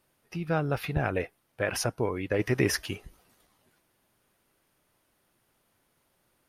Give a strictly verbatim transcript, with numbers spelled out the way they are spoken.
Attiva alla finale, persa poi dai tedeschi.